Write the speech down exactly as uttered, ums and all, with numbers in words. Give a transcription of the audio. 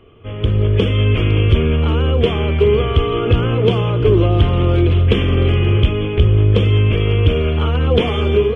I walk alone, I walk alone.